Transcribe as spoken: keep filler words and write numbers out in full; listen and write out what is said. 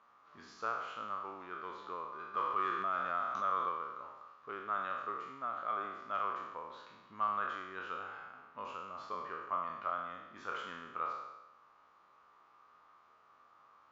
i zawsze nawołuje do zgody, do pojednania narodowego. Pojednania w rodzinach, ale i w narodzie polskim. Mam nadzieję, że może nastąpi opamiętanie i zaczniemy pracować.